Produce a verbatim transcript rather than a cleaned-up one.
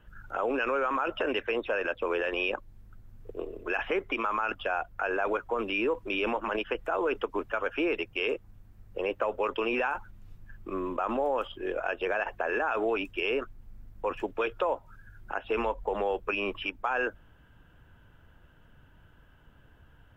a una nueva marcha en defensa de la soberanía, la séptima marcha al Lago Escondido, y hemos manifestado esto que usted refiere, que en esta oportunidad vamos a llegar hasta el lago y que, por supuesto, hacemos como principal